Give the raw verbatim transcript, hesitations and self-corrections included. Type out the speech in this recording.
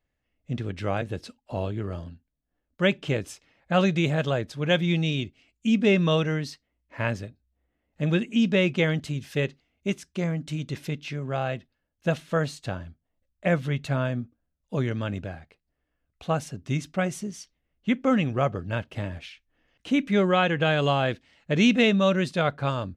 into a drive that's all your own. Brake kits, L E D headlights, whatever you need, eBay Motors has it. And with eBay Guaranteed Fit, it's guaranteed to fit your ride the first time, every time, or your money back. Plus, at these prices, you're burning rubber, not cash. Keep your ride or die alive at ebay motors dot com.